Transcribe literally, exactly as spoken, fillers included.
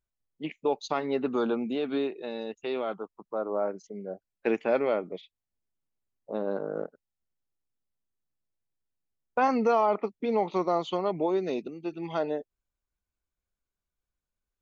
İlk doksan yedi bölüm diye bir e, şey vardır Kurtlar Vadisi'nde. Kriter vardır. E, Ben de artık bir noktadan sonra boyun eğdim. Dedim hani